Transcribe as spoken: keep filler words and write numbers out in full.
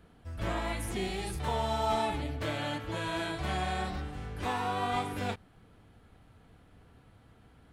Christ is born in Bethlehem.